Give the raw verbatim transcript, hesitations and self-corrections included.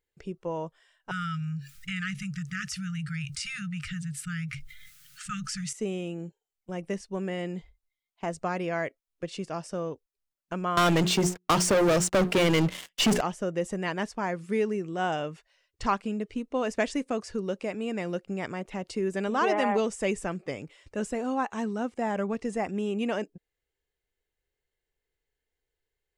people. Um, and I think that that's really great too, because it's like folks are seeing like this woman has body art, but she's also a mom and she's also well spoken and she's also this and that. And that's why I really love talking to people, especially folks who look at me and they're looking at my tattoos. And a lot yeah. of them will say something. They'll say, oh, I, I love that. Or what does that mean? You know, and